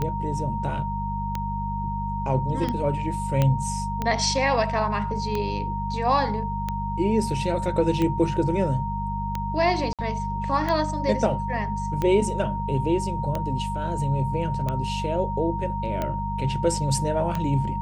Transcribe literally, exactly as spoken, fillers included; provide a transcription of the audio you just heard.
apresentar alguns hum. episódios de Friends. Da Shell, aquela marca de, de óleo? Isso, Shell, aquela coisa de posto de gasolina. Ué, gente, mas qual a relação deles então, com Friends? Vez, não, de vez em quando eles fazem um evento chamado Shell Open Air, que é tipo assim, um cinema ao ar livre.